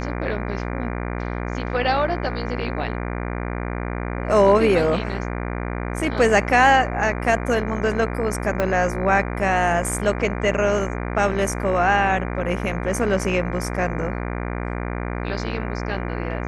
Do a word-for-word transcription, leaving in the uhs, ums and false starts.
sexo, pero pues um, si fuera ahora también sería igual. ¿Tú te Obvio. imaginas? Sí, pues Ah, acá, acá todo el mundo es loco buscando las huacas, lo que enterró Pablo Escobar, por ejemplo, eso lo siguen buscando. lo siguen buscando, dirás.